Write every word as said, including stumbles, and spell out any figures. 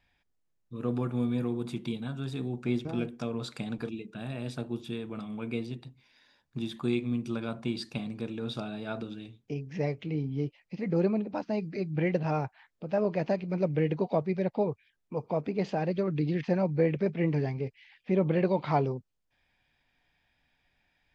Robot में robo चिट्टी है ना, जैसे वो पेज हाँ। पलटता है और वो स्कैन कर लेता है, ऐसा कुछ बनाऊंगा गैजेट जिसको एक मिनट लगाते ही स्कैन कर ले, वो सारा याद हो जाए। एग्जैक्टली exactly, ये इसलिए डोरेमोन के पास ना एक एक ब्रेड था। पता है वो क्या था कि मतलब ब्रेड को कॉपी पे रखो, वो कॉपी के सारे जो डिजिट्स है ना वो ब्रेड पे प्रिंट हो जाएंगे, फिर वो ब्रेड को खा लो।